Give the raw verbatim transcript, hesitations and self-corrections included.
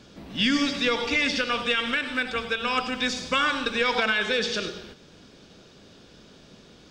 use the occasion of the amendment of the law to disband the organization